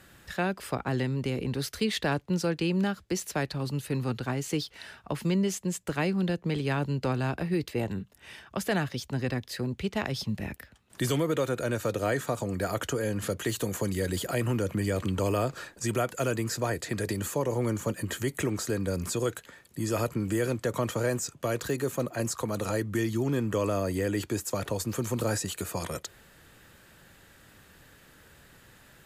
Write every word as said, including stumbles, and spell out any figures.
Beitrag, vor allem der Industriestaaten, soll demnach bis zweitausendfünfunddreißig auf mindestens dreihundert Milliarden Dollar erhöht werden. Aus der Nachrichtenredaktion Peter Eichenberg. Die Summe bedeutet eine Verdreifachung der aktuellen Verpflichtung von jährlich hundert Milliarden Dollar. Sie bleibt allerdings weit hinter den Forderungen von Entwicklungsländern zurück. Diese hatten während der Konferenz Beiträge von eins Komma drei Billionen Dollar jährlich bis zweitausendfünfunddreißig gefordert.